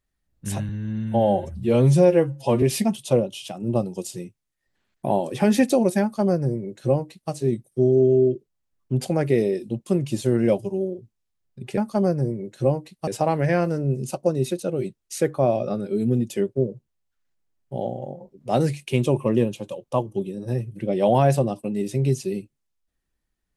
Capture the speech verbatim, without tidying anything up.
사- 어, 음, 연세를 버릴 시간조차를 주지 않는다는 거지. 어, 현실적으로 생각하면은 그렇게까지 고, 엄청나게 높은 기술력으로 이렇게 생각하면은 그렇게까지 사람을 해야 하는 사건이 실제로 있을까라는 의문이 들고, 어, 나는 개인적으로 그럴 일은 절대 없다고 보기는 해. 우리가 영화에서나 그런 일이 생기지.